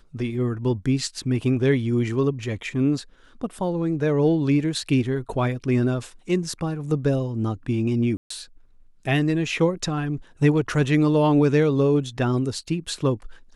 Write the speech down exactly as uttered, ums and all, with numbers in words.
the irritable beasts making their usual objections, but following their old leader Skeeter quietly enough, in spite of the bell not being in use. And in a short time they were trudging along with their loads down the steep slope